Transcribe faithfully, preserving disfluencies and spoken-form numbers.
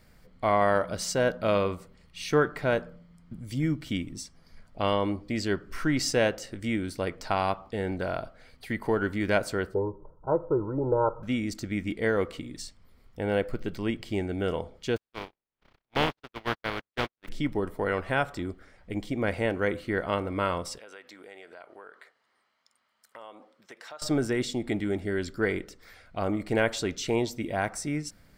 are a set of shortcut view keys. Um, these are preset views like top and uh, three-quarter view, that sort of thing. I actually remapped these to be the arrow keys, and then I put the delete key in the middle. Just so most of the work I would jump to the keyboard for, I don't have to. I can keep my hand right here on the mouse as I do any of that work. Um, the customization you can do in here is great. Um, you can actually change the axes